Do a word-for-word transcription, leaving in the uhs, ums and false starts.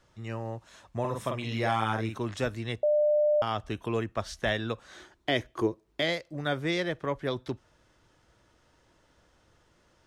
monofamiliari col giardinetto, i colori pastello. Ecco, è una vera e propria utopia.